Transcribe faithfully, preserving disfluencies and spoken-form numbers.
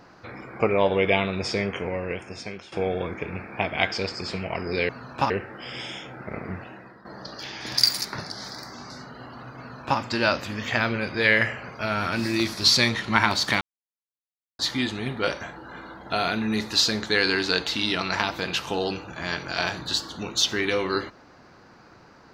put it all the way down in the sink, or if the sink's full, I can have access to some water there. Pop. Um, popped it out through the cabinet there, uh, underneath the sink. My house kind of, excuse me, but uh, underneath the sink there, there's a T on the half inch cold, and uh, just went straight over.